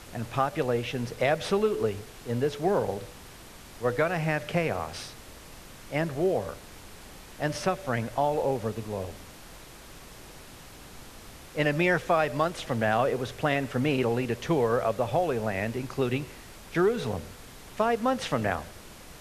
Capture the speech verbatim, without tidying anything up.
and populations absolutely in this world, we're going to have chaos and war and suffering all over the globe. In a mere five months from now, it was planned for me to lead a tour of the Holy Land, including Jerusalem. Five months from now.